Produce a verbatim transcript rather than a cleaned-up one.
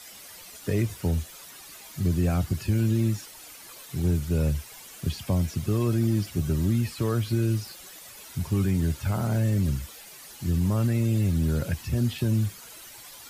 faithful with the opportunities, with the responsibilities, with the resources, including your time and your money and your attention.